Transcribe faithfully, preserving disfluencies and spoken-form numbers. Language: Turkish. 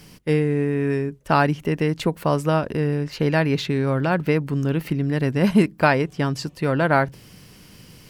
E, tarihte de çok fazla e, şeyler yaşıyorlar ve bunları filmlere de gayet yansıtıyorlar artık.